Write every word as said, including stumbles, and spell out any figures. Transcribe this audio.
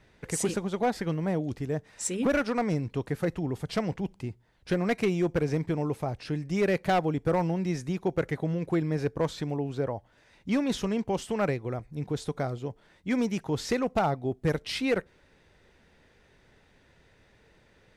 Perché sì. questa cosa qua secondo me è utile. Sì. Quel ragionamento che fai tu lo facciamo tutti. Cioè non è che io per esempio non lo faccio, il dire cavoli però non disdico perché comunque il mese prossimo lo userò. Io mi sono imposto una regola in questo caso. Io mi dico se lo pago per circa